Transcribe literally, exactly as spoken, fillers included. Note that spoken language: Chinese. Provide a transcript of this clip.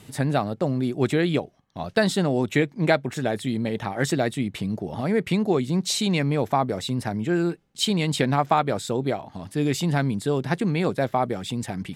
成长的动力，我觉得有啊，但是呢，我觉得应该不是来自于 Meta， 而是来自于苹果哈，因为苹果已经七年没有发表新产品，就是七年前他发表手表哈这个新产品之后，他就没有再发表新产品。